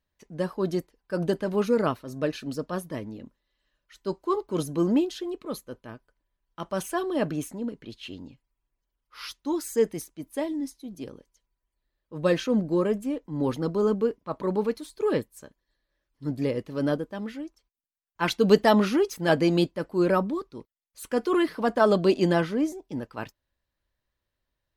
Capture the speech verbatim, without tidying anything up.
доходит, как до того жирафа с большим запозданием, что конкурс был меньше не просто так, а по самой объяснимой причине. Что с этой специальностью делать? В большом городе можно было бы попробовать устроиться, но для этого надо там жить. А чтобы там жить, надо иметь такую работу, с которой хватало бы и на жизнь, и на квартиру.